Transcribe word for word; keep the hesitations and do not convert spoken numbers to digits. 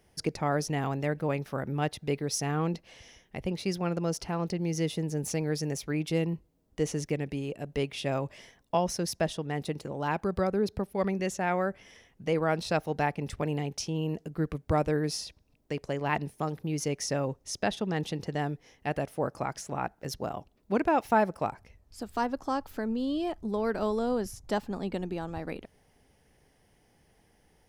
guitars now, and they're going for a much bigger sound. I think she's one of the most talented musicians and singers in this region. This is going to be a big show. Also, special mention to the Labra Brothers performing this hour. They were on Shuffle back in twenty nineteen, a group of brothers. They play Latin funk music, so special mention to them at that four o'clock slot as well. What about five o'clock? So five o'clock for me, Lord Olo is definitely going to be on my radar.